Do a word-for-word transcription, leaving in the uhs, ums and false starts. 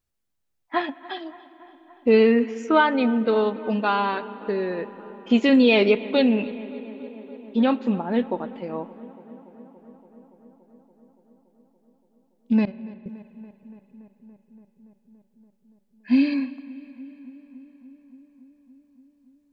그 수아님도 뭔가 그 디즈니의 예쁜 기념품 많을 것 같아요. 네.